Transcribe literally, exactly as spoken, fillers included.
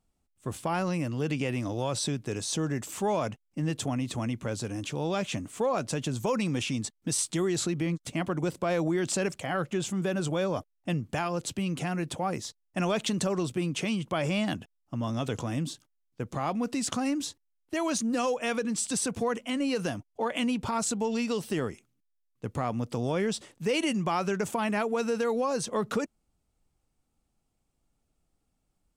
for filing and litigating a lawsuit that asserted fraud in the twenty twenty presidential election. Fraud such as voting machines mysteriously being tampered with by a weird set of characters from Venezuela, and ballots being counted twice, and election totals being changed by hand, among other claims. The problem with these claims? There was no evidence to support any of them or any possible legal theory. The problem with the lawyers? They didn't bother to find out whether there was or could